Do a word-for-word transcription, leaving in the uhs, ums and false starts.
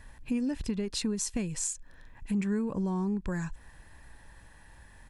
He lifted it to his face and drew a long breath.